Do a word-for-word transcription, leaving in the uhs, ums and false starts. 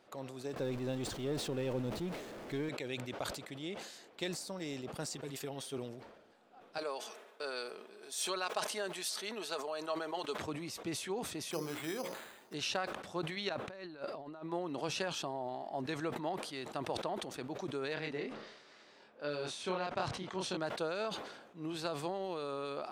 Quand vous êtes avec des industriels sur l'aéronautique que, qu'avec des particuliers, quelles sont les, les principales différences selon vous ? Alors, euh, sur la partie industrie, nous avons énormément de produits spéciaux faits sur mesure et chaque produit appelle en amont une recherche en, en développement qui est importante. On fait beaucoup de R et D. Euh, sur la partie consommateur, nous avons euh,